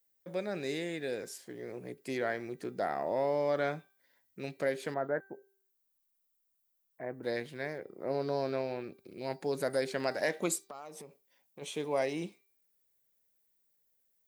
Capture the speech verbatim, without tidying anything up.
Bananeiras, foi um retiro aí muito da hora, num prédio chamado Eco... É Brejo, né? Ou no, no, numa pousada aí chamada Ecoespaço. Não chegou aí?